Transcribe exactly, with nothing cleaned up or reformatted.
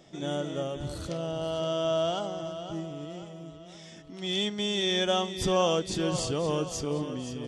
نلب خندی میمیرم تا چشاتو میبینم.